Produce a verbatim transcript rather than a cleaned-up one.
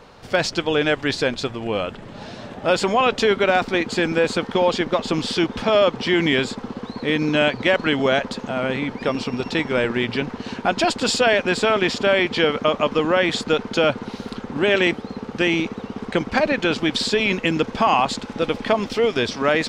festival in every sense of the word. There's some one or two good athletes in this, of course. You've got some superb juniors in uh, Gebriwet. Uh, he comes from the Tigray region. And just to say at this early stage of, of the race that uh, really the competitors we've seen in the past that have come through this race